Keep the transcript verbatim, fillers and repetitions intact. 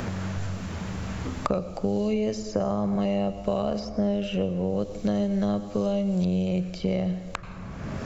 Какое самое опасное животное на планете?